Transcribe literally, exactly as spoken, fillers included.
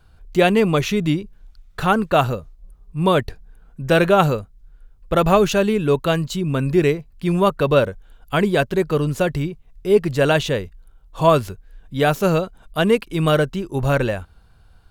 त्याने मशिदी, खानकाह, मठ, दरगाह, प्रभावशाली लोकांची मंदिरे किंवा कबर आणि यात्रेकरूंसाठी एक जलाशय, हॉझ यासह अनेक इमारती उभारल्या.